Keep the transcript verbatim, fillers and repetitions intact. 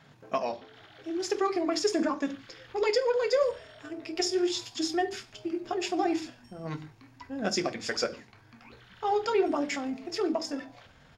Uh-oh. I must have broken when my sister dropped it. What'll I do? What'll I do? I guess it was just meant to be punished for life. Um, let's see if I can fix it. Oh, don't even bother trying. It's really busted.